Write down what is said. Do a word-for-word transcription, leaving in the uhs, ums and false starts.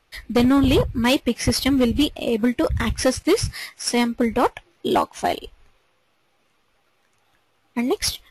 then only my P I C system will be able to access this sample.log file. And next